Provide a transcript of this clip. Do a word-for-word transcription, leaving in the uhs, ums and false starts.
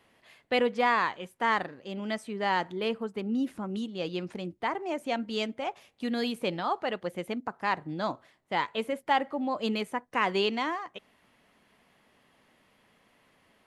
Pero ya estar en una ciudad lejos de mi familia y enfrentarme a ese ambiente que uno dice, no, pero pues es empacar, no. O sea, es estar como en esa cadena